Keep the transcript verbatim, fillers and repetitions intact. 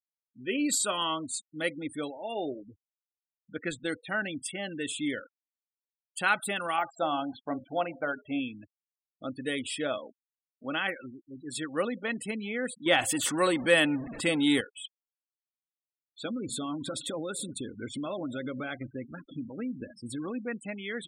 These songs make me feel old because they're turning ten this year. Top ten rock songs from twenty thirteen on today's show. When I, has it really been ten years? Yes, it's really been ten years. Some of these songs I still listen to. There's some other ones I go back and think, I can't believe this. Has it really been ten years?